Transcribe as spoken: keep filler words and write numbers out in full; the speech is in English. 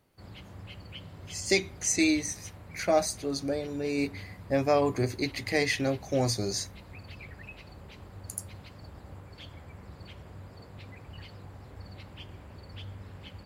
Zixi Trust was mainly involved with educational causes.